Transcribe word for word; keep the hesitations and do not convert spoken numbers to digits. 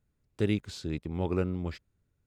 طریقہٕ سۭتۍ مۅغلن